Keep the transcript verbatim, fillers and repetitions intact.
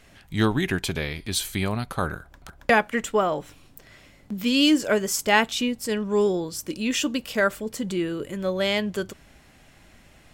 Your reader today is Fiona Carter. Chapter twelve. These are the statutes and rules that you shall be careful to do in the land that the